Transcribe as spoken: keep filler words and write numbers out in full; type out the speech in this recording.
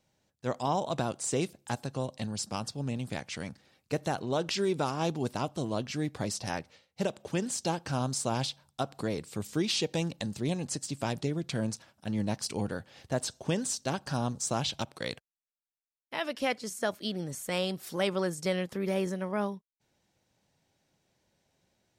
They're all about safe, ethical, and responsible manufacturing. Get that luxury vibe without the luxury price tag. Hit up quince.com slash upgrade for free shipping and three sixty-five day returns on your next order. That's quince.com slash upgrade. Ever catch yourself eating the same flavorless dinner three days in a row?